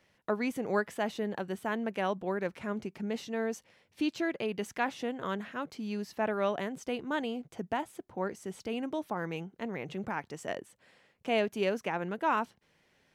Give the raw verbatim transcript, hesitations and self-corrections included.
A recent work session of the San Miguel Board of County Commissioners featured a discussion on how to use federal and state money to best support sustainable farming and ranching practices. K O T O's Gavin McGough